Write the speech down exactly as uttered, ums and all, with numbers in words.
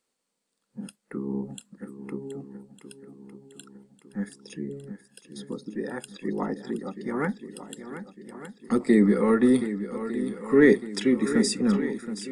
F two, F two, F three, it's supposed to be F three, Y three. Okay, alright. Okay, we already we already create three different signals.